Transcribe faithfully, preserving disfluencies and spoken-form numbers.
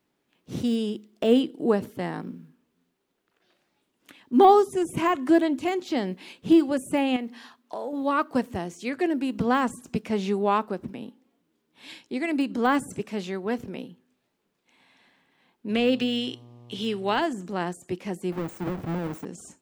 He ate with them. Moses had good intention. He was saying, oh, walk with us. You're going to be blessed because you walk with me. You're going to be blessed because you're with me. Maybe he was blessed because he was with Moses.